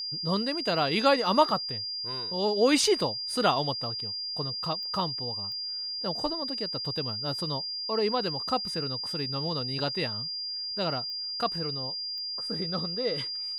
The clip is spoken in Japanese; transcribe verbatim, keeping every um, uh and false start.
飲んでみたら意外に甘かってん、うん、お美味しいとすら思ったわけよこのか漢方が。でも子供の時やったらとてもやな。その俺今でもカプセルの薬飲むの苦手やん。だからカプセルの薬飲んで